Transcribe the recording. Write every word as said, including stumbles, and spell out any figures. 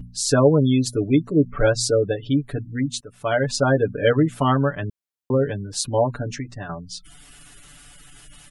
Selwyn used the weekly press so that he could reach the fireside of every farmer and settler in the small country towns.